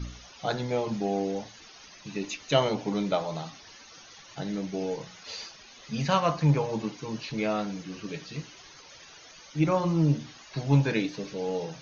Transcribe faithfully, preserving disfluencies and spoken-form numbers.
아니면 뭐 이제 직장을 고른다거나 아니면 뭐 이사 같은 경우도 좀 중요한 요소겠지? 이런 부분들에 있어서